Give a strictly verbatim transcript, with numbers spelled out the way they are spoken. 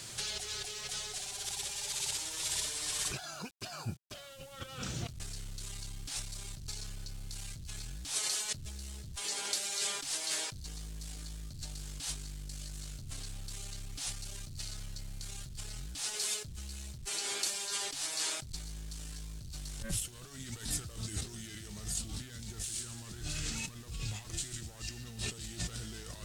स्वरों ये back side आप देख रहे हो, ये हमारे सूफी हैं, जैसे कि हमारे मतलब भारतीय रिवाजों में होता है ये पहले